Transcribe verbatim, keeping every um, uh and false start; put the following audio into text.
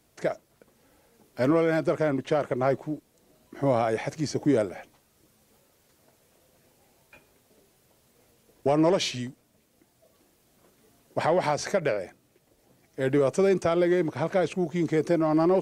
aynu leenahay dalkaanu jaarka nahay ku muxuu ahaa xadkiisa ku yaalaan waa noloshii waxa waxaas ka dhaceen ee dhibaatada inta laga imka halka isku kiin keenteen oo aanana